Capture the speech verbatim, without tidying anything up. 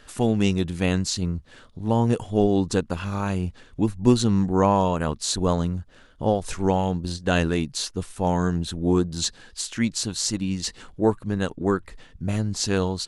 foaming advancing, long it holds at the high, with bosom broad outswelling. All throbs, dilates the farms, woods, streets of cities, workmen at work, man sails,